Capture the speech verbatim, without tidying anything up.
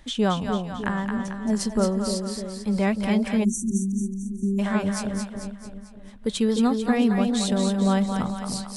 young and, I suppose, in their country, a handsome, but she was not very much so in my thoughts.